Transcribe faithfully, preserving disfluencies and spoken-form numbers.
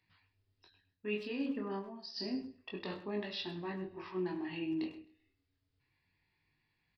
Wiki hii Jumamosi tutakwenda shambani kuvuna mahindi.